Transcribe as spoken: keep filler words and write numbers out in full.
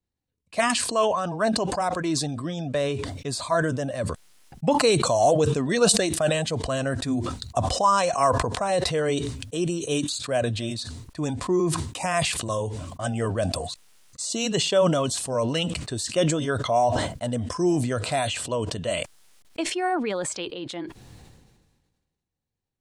Cash flow on rental properties in Green Bay is harder than ever. Book a call with the Real Estate Financial Planner to apply our proprietary eighty-eight strategies to improve cash flow on your rentals. See the show notes for a link to schedule your call and improve your cash flow today. If you're a real estate agent,